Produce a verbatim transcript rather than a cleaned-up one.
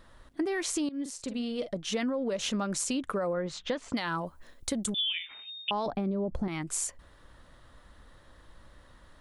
And there seems to be a general wish among seed growers just now to dwarf all annual plants.